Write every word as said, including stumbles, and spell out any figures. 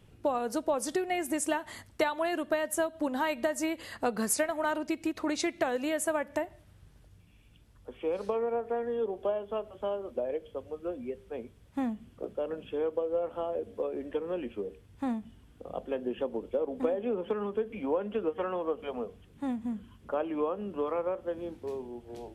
जो पॉझिटिव्हनेस दिसला त्यामुळे रुपयाचं पुन्हा एकदा जी घसरण होणार होती ती थोडीशी टळली असं वाटतंय? शेअर बाजारात आणि रुपयाचा तसा डायरेक्ट संबंध येत नाही, कारण शेअर बाजार हा इंटरनल इश्यू आहे आपल्या देशापुरता. रुपयाची घसरण होते ती युआनची घसरण होत असल्यामुळे. काल युआन जोरादार त्यांनी